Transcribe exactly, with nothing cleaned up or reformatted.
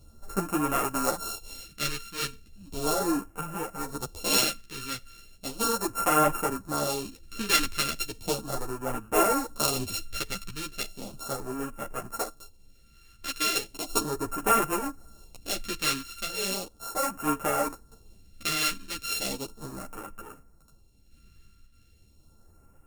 could be an idea. And if you blow ahead over the plant, there's a, a little bit fast that it may hit any plant to the point where they want to blow, and just pick up the defect one. So we'll leave that one cut. Okay, that's what we're good to go here. Let's just a whole G code, and let's save it in that directory.